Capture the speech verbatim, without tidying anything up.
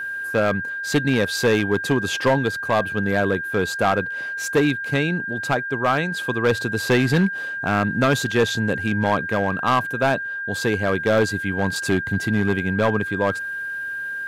Um, Sydney F C were two of the strongest clubs when the A-League first started. Steve Keane will take the reins for the rest of the season. Um, no suggestion that he might go on after that. We'll see how he goes if he wants to continue living in Melbourne, if he likes